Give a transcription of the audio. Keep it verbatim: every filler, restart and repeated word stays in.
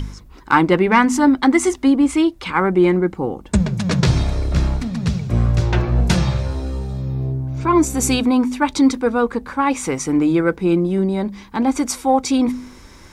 I'm Debbie Ransom, and this is B B C Caribbean Report. France this evening threatened to provoke a crisis in the European Union unless its fourteen